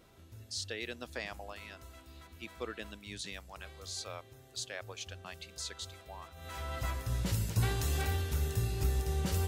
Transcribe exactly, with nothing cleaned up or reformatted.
It stayed in the family, and he put it in the museum when it was uh, established in nineteen sixty-one.